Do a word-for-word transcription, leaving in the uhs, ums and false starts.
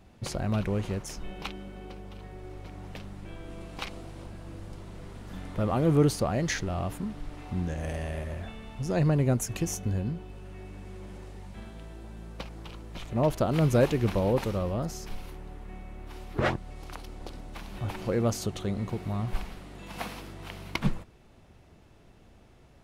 Muss einmal durch jetzt. Beim Angeln würdest du einschlafen? Nee. Wo sind eigentlich meine ganzen Kisten hin? Genau auf der anderen Seite gebaut, oder was? Ich brauche eh was zu trinken, guck mal.